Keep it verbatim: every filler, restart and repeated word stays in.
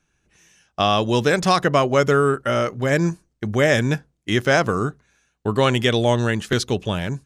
Uh, we'll then talk about whether, uh, when, when, if ever, we're going to get a long-range fiscal plan.